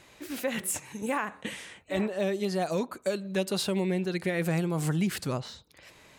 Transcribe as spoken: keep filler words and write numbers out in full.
Vet, ja. En uh, je zei ook, uh, dat was zo'n moment dat ik weer even helemaal verliefd was.